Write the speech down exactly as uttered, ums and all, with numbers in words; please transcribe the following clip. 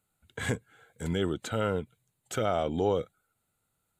and they returned to our Lord